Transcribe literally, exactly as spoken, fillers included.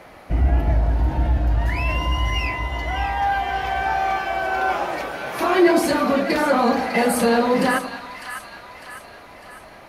Find yourself a girl and settle down.